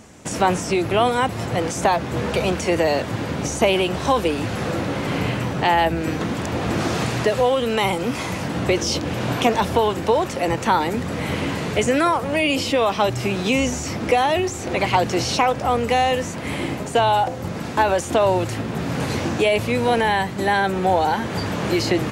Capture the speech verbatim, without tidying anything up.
Once you grow up and start get into the sailing hobby, um, the old man, which can afford boat at a time, is not really sure how to use girls, like how to shout on girls. So I was told, yeah, if you want to learn more, you should